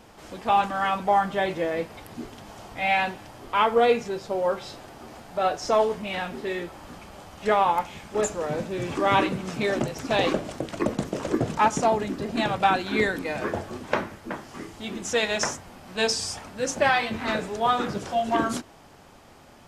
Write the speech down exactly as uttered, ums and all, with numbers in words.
We call him around the barn J J. And I raised this horse, but sold him to Josh Withrow, who's riding him here in this tape. I sold him to him about a year ago. You can see this this this stallion has loads of form.